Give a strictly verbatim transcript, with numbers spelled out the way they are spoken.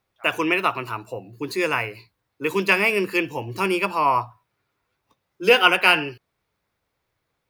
แต่คุณไม่ได้ตอบคำถามผมคุณชื่ออะไรหรือคุณจะให้เงินคืนผมเท่านี้ก็พอเลือกเอาละกัน